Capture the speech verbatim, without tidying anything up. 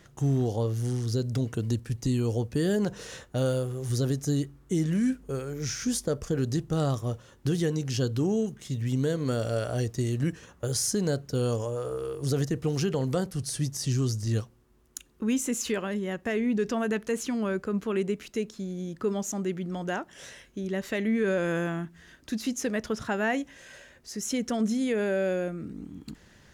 Cour. Vous êtes donc députée européenne. Euh, vous avez été élue euh, juste après le départ de Yannick Jadot, qui lui-même euh, a été élu euh, sénateur. Euh, vous avez été plongée dans le bain tout de suite, si j'ose dire. Oui, c'est sûr. Il n'y a pas eu de temps d'adaptation euh, comme pour les députés qui commencent en début de mandat. Il a fallu euh, tout de suite se mettre au travail. Ceci étant dit... Euh